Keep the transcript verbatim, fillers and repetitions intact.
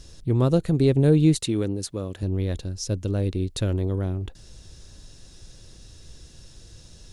"Your mother can be of no use to you in this world, Henrietta," said the lady, turning around.